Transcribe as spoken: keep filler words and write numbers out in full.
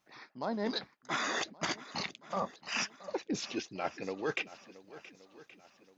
My name. Oh, it's just not going to work. Not going to work. Not going to work. Not going to work.